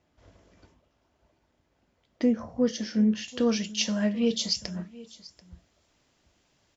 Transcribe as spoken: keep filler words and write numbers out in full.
ты хочешь уничтожить человечество